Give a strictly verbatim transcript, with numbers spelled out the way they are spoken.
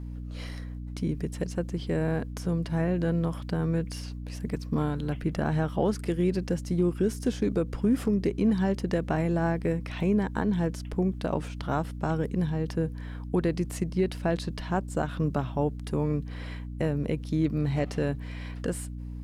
Die B Z hat sich ja zum Teil dann noch damit, ich sage jetzt mal lapidar, herausgeredet, dass die juristische Überprüfung der Inhalte der Beilage keine Anhaltspunkte auf strafbare Inhalte oder dezidiert falsche Tatsachenbehauptungen ähm, ergeben hätte. Das